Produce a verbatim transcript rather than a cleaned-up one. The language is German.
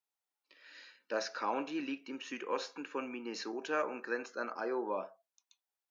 Das County liegt im Südosten von Minnesota und grenzt an Iowa.